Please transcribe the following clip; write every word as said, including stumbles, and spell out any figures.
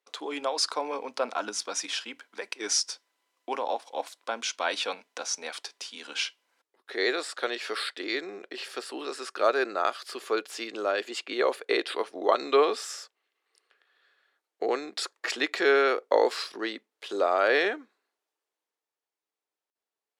Tastatur hinauskomme und dann alles, was ich schrieb, weg ist. Oder auch oft beim Speichern. Das nervt tierisch. Okay, das kann ich verstehen. Ich versuche das jetzt gerade nachzuvollziehen live. Ich gehe auf Age of Wonders und klicke auf Reply.